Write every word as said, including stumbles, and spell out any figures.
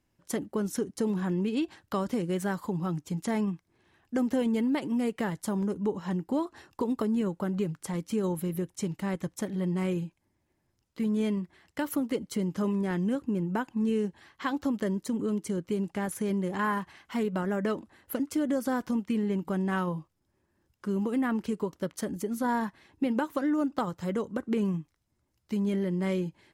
Trận quân sự chung Hàn-Mỹ có thể gây ra khủng hoảng chiến tranh. Đồng thời nhấn mạnh ngay cả trong nội bộ Hàn Quốc cũng có nhiều quan điểm trái chiều về việc triển khai tập trận lần này. Tuy nhiên, các phương tiện truyền thông nhà nước miền Bắc như hãng thông tấn Trung ương Triều Tiên K C N A hay Báo Lao động vẫn chưa đưa ra thông tin liên quan nào. Cứ mỗi năm khi cuộc tập trận diễn ra, miền Bắc vẫn luôn tỏ thái độ bất bình. Tuy nhiên lần này,